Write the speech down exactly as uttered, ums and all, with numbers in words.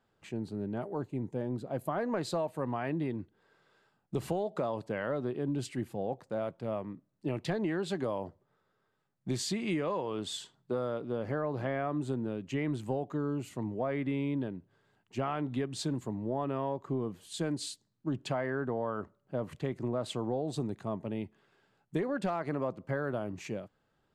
and the networking things, I find myself reminding the folk out there, the industry folk, that, um, you know, ten years ago, the C E Os, the, the Harold Hams and the James Volkers from Whiting and John Gibson from One Oak, who have since retired or have taken lesser roles in the company, they were talking about the paradigm shift.